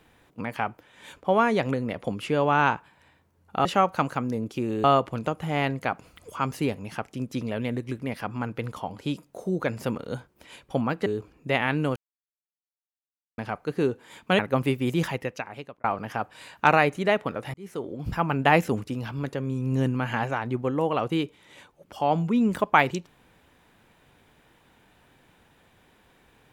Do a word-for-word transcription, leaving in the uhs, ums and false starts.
นะครับเพราะว่าอย่างนึงเนี่ยผมเชื่อว่าชอบคำคำหนึ่งคือผลตอบแทนกับความเสี่ยงเนี่ยครับจริงๆแล้วเนี่ยลึกๆเนี่ยครับมันเป็นของที่คู่กันเสมอผมมักจะ there are no นะครับก็คือมันเป็นการฟรีๆที่ใครจะจ่ายให้กับเรานะครับอะไรที่ได้ผลตอบแทนที่สูงถ้ามันได้สูงจริงครับมันจะมีเงินมหาศาลอยู่บนโลกเราที่พร้อมวิ่งเข้าไปที่